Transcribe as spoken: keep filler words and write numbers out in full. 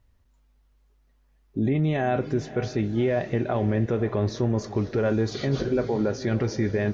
Línea Artes perseguía el aumento de consumos culturales entre la población residente en la ciudad.